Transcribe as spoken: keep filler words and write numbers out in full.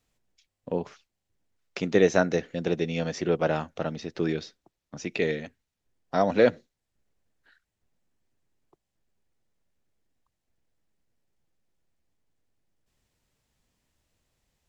Uf, qué interesante, qué entretenido me sirve para, para mis estudios. Así que hagámosle.